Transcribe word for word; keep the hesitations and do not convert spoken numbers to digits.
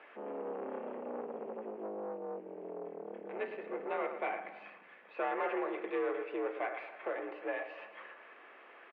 And this is with no effects. So imagine what you could do with a few effects put into this.